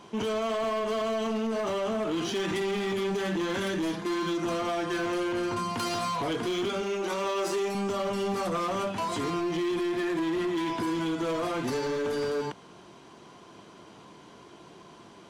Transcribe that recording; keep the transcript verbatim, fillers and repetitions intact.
Caranlar şehirde gel, kırda gel. Haykırınca zindanlar, zincirleri kırda gel.